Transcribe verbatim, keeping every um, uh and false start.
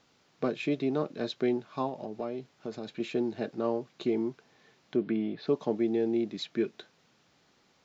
but she did not explain how or why her suspicions had now came to be so conveniently dispelled